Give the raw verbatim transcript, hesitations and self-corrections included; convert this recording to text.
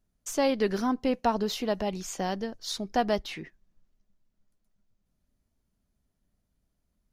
essayent de grimper par-dessus la palissade sont abattus.